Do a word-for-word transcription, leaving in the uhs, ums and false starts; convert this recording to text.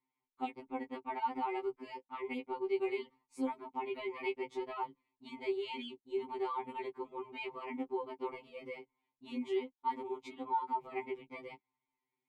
கட்டுப்படுத்தப்படாத அளவுக்கு அண்டை பகுதிகளில் சுரங்க பணிகள் நடைபெற்றதால் இந்த ஏரி இருபது ஆண்டுகளுக்கு முன்பே வறண்டு போக தொடங்கியது. இன்று அது முற்றிலுமாக வறண்டு விட்டது.